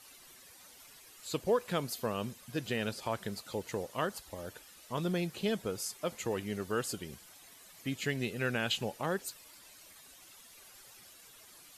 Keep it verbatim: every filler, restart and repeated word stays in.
Support comes from the Janice Hawkins Cultural Arts Park on the main campus of Troy University, featuring the international arts